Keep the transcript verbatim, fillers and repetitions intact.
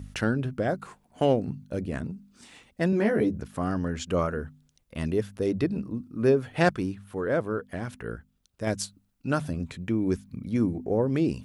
turned back home again and married the farmer's daughter. And if they didn't live happy forever after, that's nothing to do with you or me.